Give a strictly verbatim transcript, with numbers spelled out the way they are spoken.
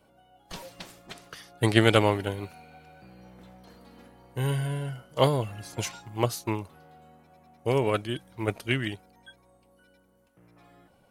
Dann gehen wir da mal wieder hin. Äh, oh, das ist ein Massen. Oh, war die Madribi.